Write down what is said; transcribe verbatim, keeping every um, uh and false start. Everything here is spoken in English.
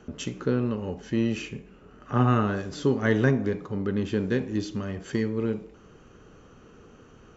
chicken or fish ah so I like that combination that is my favourite